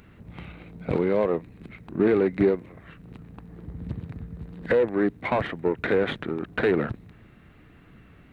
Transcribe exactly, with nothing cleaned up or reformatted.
we ought to really give every possible test to Taylor.